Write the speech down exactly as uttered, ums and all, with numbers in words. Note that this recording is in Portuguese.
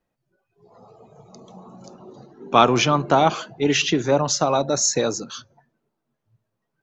Para o jantar, eles tiveram salada Cesar.